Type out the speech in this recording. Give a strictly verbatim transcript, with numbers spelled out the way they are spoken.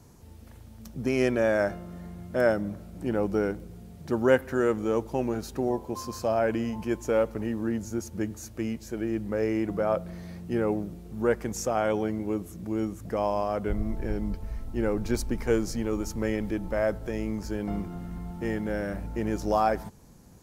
Then, uh, um, you know, the director of the Oklahoma Historical Society gets up and he reads this big speech that he had made about, you know, reconciling with with God, and and you know, just because, you know, this man did bad things in in uh, in his life,